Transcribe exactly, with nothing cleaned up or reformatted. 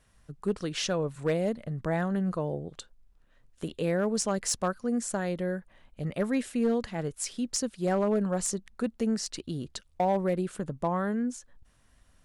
a goodly show of red and brown and gold. The air was like sparkling cider, and every field had its heaps of yellow and russet good things to eat, all ready for the barns,